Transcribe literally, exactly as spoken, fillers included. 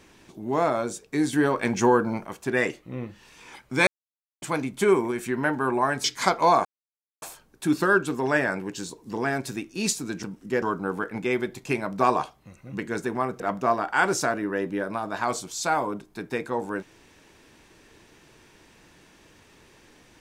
was Israel and Jordan of today. Mm. Then in twenty-two, if you remember, Lawrence cut off two-thirds of the land, which is the land to the east of the Jordan River, and gave it to King Abdullah, mm-hmm. because they wanted Abdullah out of Saudi Arabia and allow the House of Saud to take over it.